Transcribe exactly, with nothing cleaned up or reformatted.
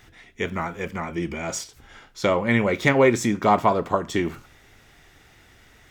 if not if not the best. So anyway, can't wait to see Godfather Part two.